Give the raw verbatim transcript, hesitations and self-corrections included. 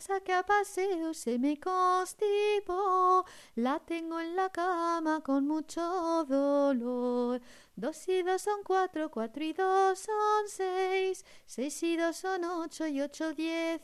que a paseo se me constipó, la tengo en la cama con mucho dolor. Dos y dos son cuatro, cuatro y dos son seis, seis y dos son ocho y ocho diez